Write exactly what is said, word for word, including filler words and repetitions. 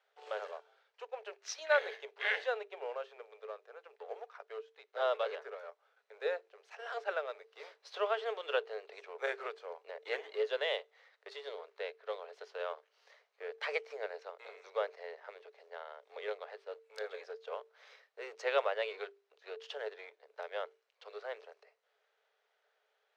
맞아. 조금 좀 진한 느낌, 불리지한 느낌을 원하시는 분들한테는 좀 너무 가벼울 수도 있다는 아, 생각이 맞아. 들어요. 근데 좀 살랑살랑한 느낌? 스트로크 하시는 분들한테는 되게 좋을 것 같아요. 네, 그렇죠. 네, 예, 예전에 그 시즌 일 때 그런 걸 했었어요. 그 타겟팅을 해서 음. 누구한테 하면 좋겠냐 뭐 이런 거 했었 적이 있었죠. 제가 만약에 이걸 추천해드린다면 전도사님들한테